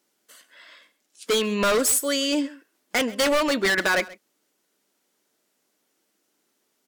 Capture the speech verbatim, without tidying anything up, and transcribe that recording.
They mostly, and they were only weird about it